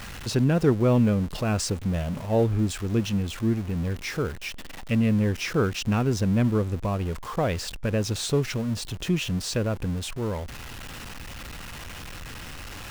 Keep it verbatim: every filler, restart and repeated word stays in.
There's another well-known class of men, all whose religion is rooted in their church, and in their church not as a member of the body of Christ, but as a social institution set up in this world.